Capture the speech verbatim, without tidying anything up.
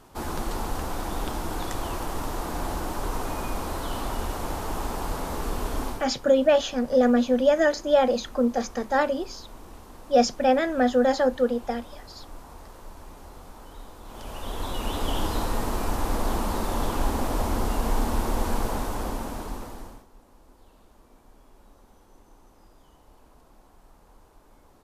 Es prohibeixen la majoria dels diaris contestataris i es prenen mesures autoritàries.